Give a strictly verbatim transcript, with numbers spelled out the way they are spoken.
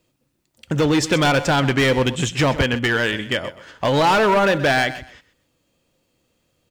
the least amount of time to be able to just jump in and be ready to go. A lot of running back.